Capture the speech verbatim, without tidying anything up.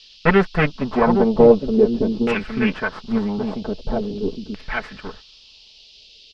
Let us take the gems and gold from this main fleet chest using the secret passageway.